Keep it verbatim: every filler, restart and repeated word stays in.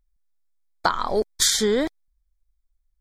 保持